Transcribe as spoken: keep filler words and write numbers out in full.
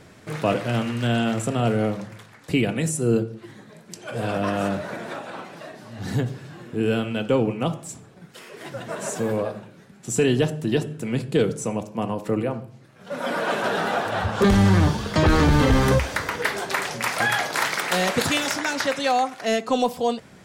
En eh, sån här penis i, eh, i en donut. Så, så ser det jätte, jättemycket ut som att man har problem. Eh, Petrina Solange heter jag, eh, kommer från